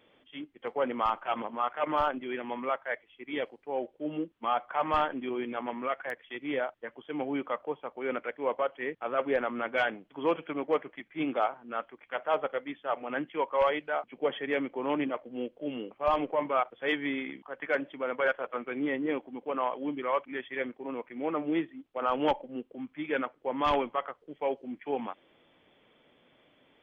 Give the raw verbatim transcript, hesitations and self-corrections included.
itakuwa ni mahakama. Mahakama ndio ina mamlaka ya kisheria kutoa hukumu. Mahakama ndio ina mamlaka ya kisheria ya kusema huyu kakosa, kwa hiyo anatakiwa apate adhabu ya namna gani. Siku zote tumekuwa tukipinga na tukikataza kabisa mwananchi wa kawaida kuchukua sheria mikononi na kumhukumu. Fahamu kwamba sasa hivi katika nchi mbalimbali, hata Tanzania yenyewe, kumekuwa na wimbi la watu ile sheria mikononi, wakimwona mwizi wanaamua kum, kumpiga na kwa mawe mpaka kufa au kumchoma.